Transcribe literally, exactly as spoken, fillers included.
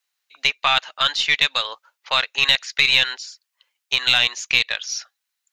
the path unsuitable for inexperienced inline skaters.